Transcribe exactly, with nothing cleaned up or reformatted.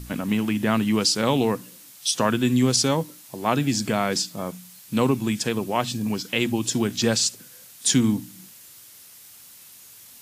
went immediately down to U S L or started in U S L. A lot of these guys, uh, notably Taylor Washington, was able to adjust to